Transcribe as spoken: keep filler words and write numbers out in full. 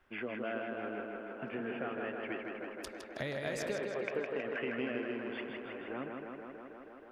Journal en dix-neuf cent vingt-huit. Est-ce que... C'est imprimé à lui aussi, par exemple.